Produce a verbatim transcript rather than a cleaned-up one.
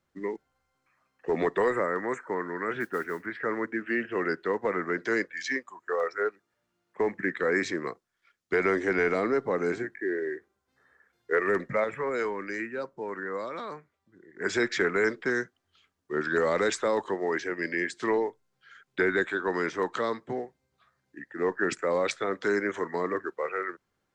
¿no? Como todos sabemos, con una situación fiscal muy difícil, sobre todo para el veinte veinticinco, que va a ser complicadísima. Pero en general me parece que el reemplazo de Bonilla por Guevara es excelente. Pues Guevara ha estado como viceministro desde que comenzó Campo y creo que está bastante bien informado de lo que pasa en el